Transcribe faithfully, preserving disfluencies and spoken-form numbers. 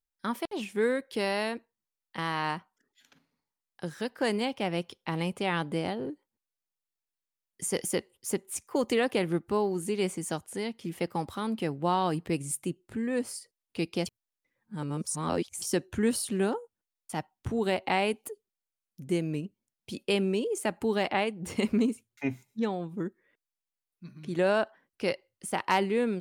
En fait, je veux qu'elle reconnecte avec à l'intérieur d'elle ce ce ce petit côté-là qu'elle veut pas oser laisser sortir, qui lui fait comprendre que, wow, il peut exister plus que qu'est-ce un homme sans ce plus-là, ça pourrait être d'aimer. Puis aimer, ça pourrait être d'aimer qui on veut. Mmh mh. Puis là, que ça allume